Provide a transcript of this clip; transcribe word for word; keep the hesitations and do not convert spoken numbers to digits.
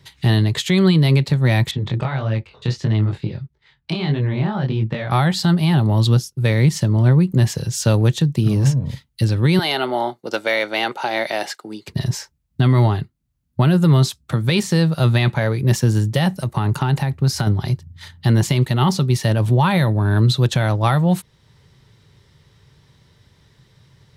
and an extremely negative reaction to garlic, just to name a few. And in reality, there are some animals with very similar weaknesses. So which of these oh. is a real animal with a very vampire-esque weakness? Number one, one of the most pervasive of vampire weaknesses is death upon contact with sunlight. And the same can also be said of wireworms, which are a larval